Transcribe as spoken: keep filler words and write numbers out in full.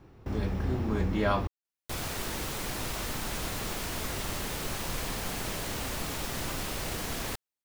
เดือนครึ่งหมื่นเดียว